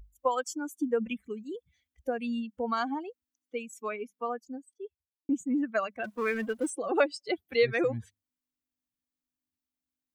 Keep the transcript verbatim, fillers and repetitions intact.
spoločnosti dobrých ľudí, ktorí pomáhali tej svojej spoločnosti. Myslím, že veľakrát povieme toto slovo ešte v priebehu.